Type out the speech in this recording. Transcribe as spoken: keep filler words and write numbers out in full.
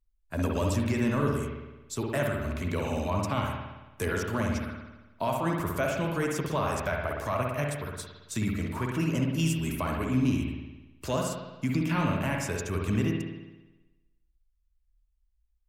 And the ones who get in early, so everyone can go home on time. There's Grainger, offering professional-grade supplies backed by product experts so you can quickly and easily find what you need. Plus, you can count on access to a committed...